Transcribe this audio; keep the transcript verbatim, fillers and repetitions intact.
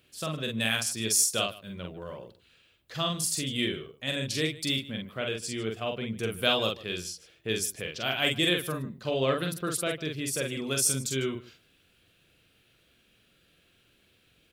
some of the nastiest stuff in the world, comes to you, and a Jake Diekman credits you with helping develop his his pitch. I, I get it from Cole Irvin's perspective. He said he listened to